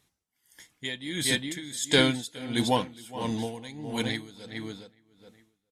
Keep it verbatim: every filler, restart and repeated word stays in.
He had used, he had used two stones only once, one morning when he was at, he was at